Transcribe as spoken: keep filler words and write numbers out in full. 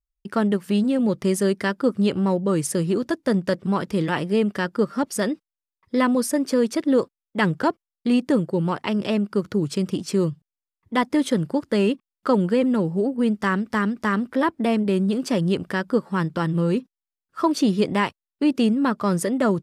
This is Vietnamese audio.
còn được ví như một thế giới cá cược nhiệm màu bởi sở hữu tất tần tật mọi thể loại game cá cược hấp dẫn. Là một sân chơi chất lượng, đẳng cấp, lý tưởng của mọi anh em cược thủ trên thị trường. Đạt tiêu chuẩn quốc tế, cổng game nổ hũ Win tám tám tám Club đem đến những trải nghiệm cá cược hoàn toàn mới. Không chỉ hiện đại, uy tín mà còn dẫn đầu